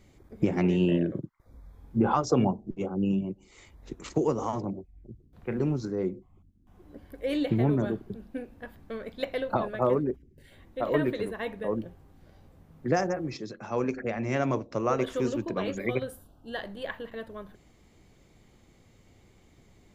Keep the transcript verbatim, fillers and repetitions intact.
يعني دي عظمة يعني، فوق العظمة. تتكلموا ازاي؟ ايه اللي حلو المهم يا بقى؟ دكتور، افهم ايه اللي حلو في ه- المكان؟ هقول لك ايه هقول الحلو في لك يا دكتور الازعاج ده؟ هقول لك لا لا مش إز- هقول لك، يعني هي لما بتطلع هو لك فيز شغلكم بتبقى بعيد مزعجة. خالص؟ لا دي احلى حاجه طبعا.